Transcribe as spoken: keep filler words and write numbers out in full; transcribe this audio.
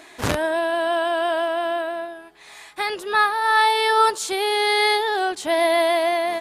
and my own children.